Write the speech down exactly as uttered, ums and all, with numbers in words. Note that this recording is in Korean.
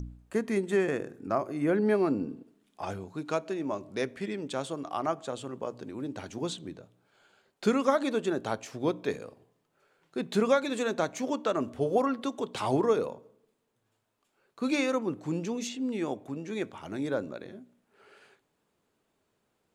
그때 이제 열 명은 아유, 거기 갔더니 막 네피림 자손, 아낙 자손을 봤더니 우린 다 죽었습니다. 들어가기도 전에 다 죽었대요. 그 들어가기도 전에 다 죽었다는 보고를 듣고 다 울어요. 그게 여러분 군중 심리요, 군중의 반응이란 말이에요.